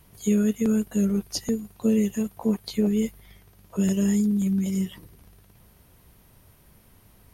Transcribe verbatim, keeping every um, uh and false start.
igihe wari wagarutse gukorera ku Kibuye baranyemerera